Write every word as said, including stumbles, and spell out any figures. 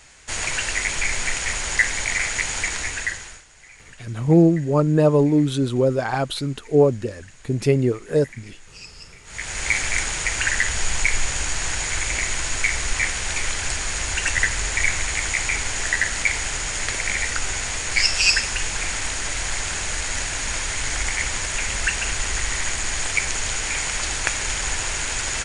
and whom one never loses whether absent or dead. Continued Ethne.